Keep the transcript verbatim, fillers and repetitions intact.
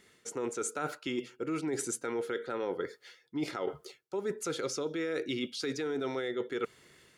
rosnące stawki różnych systemów reklamowych. Michał, powiedz coś o sobie i przejdziemy do mojego pierwszego